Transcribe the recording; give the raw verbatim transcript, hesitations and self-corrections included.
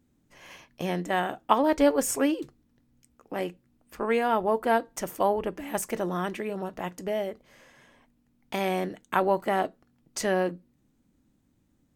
And uh, all I did was sleep. Like, for real, I woke up to fold a basket of laundry and went back to bed. And I woke up to